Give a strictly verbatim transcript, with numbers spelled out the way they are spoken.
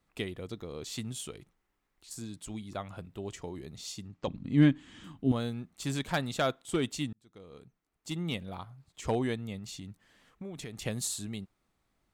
给的这个薪水是足以让很多球员心动的。因为我们其实看一下最近这个今年啦，球员年薪目前前十名，